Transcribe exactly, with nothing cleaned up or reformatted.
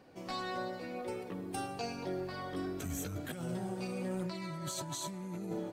Τι θα κάνεις εσύ